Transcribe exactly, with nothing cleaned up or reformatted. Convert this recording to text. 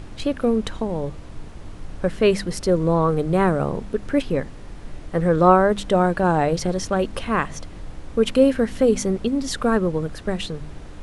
She had grown tall. Her face was still long and narrow, but prettier, and her large dark eyes had a slight cast, which gave her face an indescribable expression.